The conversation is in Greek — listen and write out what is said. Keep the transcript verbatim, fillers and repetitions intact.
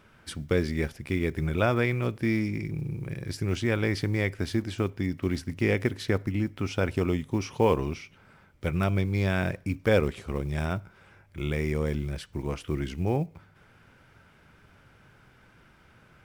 που παίζει για αυτή και για την Ελλάδα είναι ότι στην ουσία λέει σε μια έκθεσή της ότι η τουριστική έκρηξη απειλεί τους αρχαιολογικούς χώρους. Περνάμε μια υπέροχη χρονιά, λέει ο Έλληνας Υπουργός Τουρισμού.